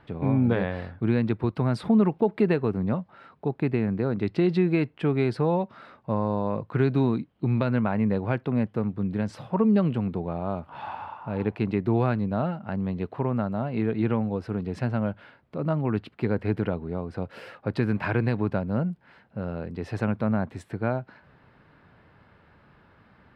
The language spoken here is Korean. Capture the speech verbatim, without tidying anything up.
음, 네. 우리가 이제 보통 한 손으로 꽂게 되거든요. 꽂게 되는데요. 이제 재즈계 쪽에서 어 그래도 음반을 많이 내고 활동했던 분들이 한 서른 명 정도가 아, 이렇게 이제 노환이나 아니면 이제 코로나나 이런, 이런 것으로 이제 세상을 떠난 걸로 집계가 되더라고요. 그래서 어쨌든 다른 해보다는 어 이제 세상을 떠난 아티스트가